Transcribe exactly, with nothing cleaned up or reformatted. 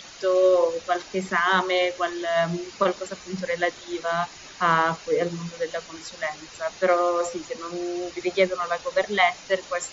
qualche esame, qual, qualcosa appunto relativa a, al mondo della consulenza, però sì, se non vi richiedono la cover letter, questo